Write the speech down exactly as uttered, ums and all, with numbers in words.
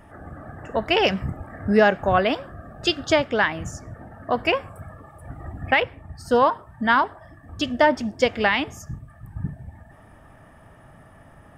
Okay, we are calling zigzag lines. Okay, right? So now tick the zigzag lines.